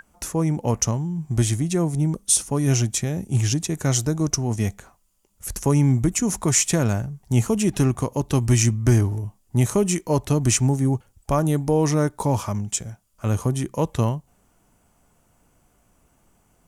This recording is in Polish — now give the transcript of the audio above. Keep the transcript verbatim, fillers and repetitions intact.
Twoim oczom, byś widział w nim swoje życie i życie każdego człowieka. W Twoim byciu w Kościele nie chodzi tylko o to, byś był. Nie chodzi o to, byś mówił: Panie Boże, kocham Cię. Ale chodzi o to,